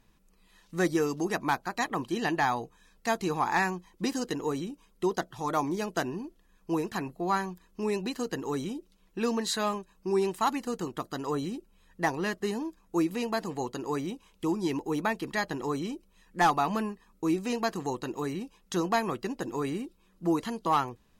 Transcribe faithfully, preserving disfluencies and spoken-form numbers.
Về dự buổi gặp mặt có các đồng chí lãnh đạo Cao Thị Hòa An, Bí thư Tỉnh ủy, Chủ tịch Hội đồng Nhân dân tỉnh, Nguyễn Thành Quang, nguyên Bí thư Tỉnh ủy, Lưu Minh Sơn, nguyên Phó Bí thư Thường trực Tỉnh ủy, Đặng Lê Tiến, Ủy viên Ban Thường vụ Tỉnh ủy, Chủ nhiệm Ủy ban Kiểm tra Tỉnh ủy, Đào Bảo Minh, Ủy viên Ban Thường vụ Tỉnh ủy, Trưởng ban Nội chính Tỉnh ủy, Bùi Thanh Toàn,